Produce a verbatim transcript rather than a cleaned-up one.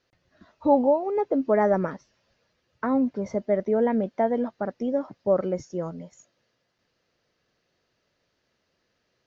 Jugó una temporada más, aunque se perdió la mitad de los partidos por lesiones.